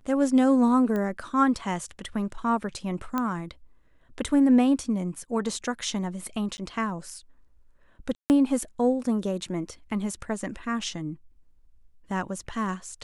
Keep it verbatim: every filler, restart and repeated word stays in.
There was no longer a contest between poverty and pride, between the maintenance or destruction of his ancient house, between his old engagement and his present passion. That was past.